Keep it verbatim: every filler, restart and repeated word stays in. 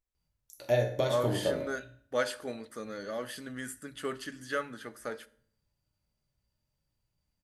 Evet, Abi başkomutanı. şimdi başkomutanı. Abi şimdi Winston Churchill diyeceğim de çok saçma.